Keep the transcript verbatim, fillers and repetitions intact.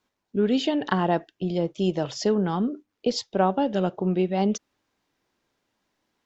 L'origen àrab i llatí del seu nom és prova de la convivència.